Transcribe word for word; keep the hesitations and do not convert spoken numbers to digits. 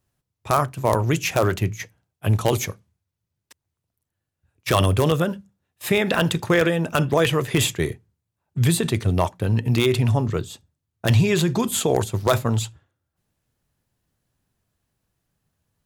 part of our rich heritage and culture. John O'Donovan, famed antiquarian and writer of history, visited Kilnocton in the eighteen hundreds, and he is a good source of reference